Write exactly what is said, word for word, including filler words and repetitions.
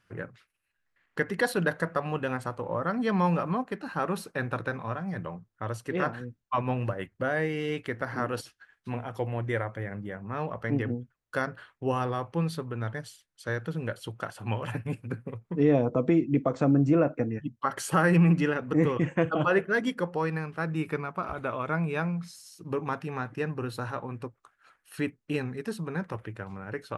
Ya. Ketika sudah ketemu dengan satu orang, ya mau nggak mau kita harus entertain orangnya dong. Harus kita Iya. ngomong baik-baik, kita Hmm. harus mengakomodir apa yang dia mau, apa yang dia Mhm. butuhkan, walaupun sebenarnya s- saya tuh nggak suka sama orang itu. Iya, tapi dipaksa menjilat kan ya. Dipaksain menjilat, betul. Nah, balik lagi ke poin yang tadi, kenapa ada orang yang s- ber- mati-matian berusaha untuk fit in. Itu sebenarnya topik yang menarik